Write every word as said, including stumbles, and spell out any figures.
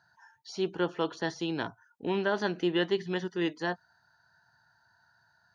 Ciprofloxacina, un dels antibiòtics més utilitzats.